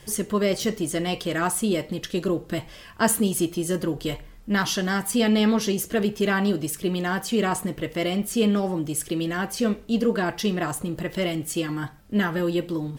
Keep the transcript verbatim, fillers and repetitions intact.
se povećati za neke rase i etničke grupe, a sniziti za druge. Naša nacija ne može ispraviti raniju diskriminaciju i rasne preferencije novom diskriminacijom i drugačijim rasnim preferencijama, naveo je Blum.